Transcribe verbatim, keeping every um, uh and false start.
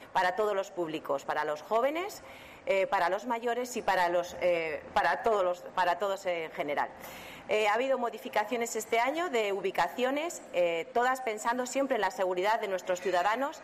para todos los públicos, para los jóvenes, eh, para los mayores y para los eh, para todos los, para todos en general. Eh, ha habido modificaciones este año de ubicaciones, eh, todas pensando siempre en la seguridad de nuestros ciudadanos